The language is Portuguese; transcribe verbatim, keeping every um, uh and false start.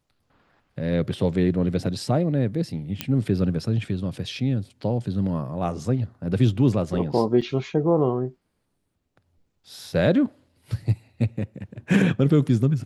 É, o pessoal veio no aniversário de Simon, né? Vê assim, a gente não fez aniversário, a gente fez uma festinha, tal, fez uma lasanha. Ainda fiz duas O lasanhas. convite não chegou não, hein? Sério? Mas não foi eu que fiz, não, mas